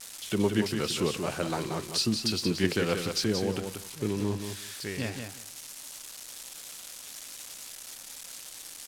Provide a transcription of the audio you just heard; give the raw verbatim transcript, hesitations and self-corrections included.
Det må virkelig være surt at have lang nok tid til sådan virkelig at reflektere over det. Eller noget. Ja.